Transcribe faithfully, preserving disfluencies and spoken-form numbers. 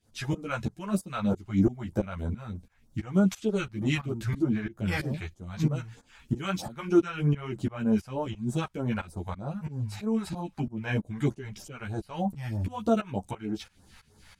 직원들한테 보너스 나눠주고 이러고 있다라면은 이러면 투자자들이 또 등을 내릴 가능성이 있겠죠. 하지만 음. 이러한 자금 조달 능력을 기반해서 인수합병에 나서거나 음. 새로운 사업 부분에 공격적인 투자를 해서 예. 또 다른 먹거리를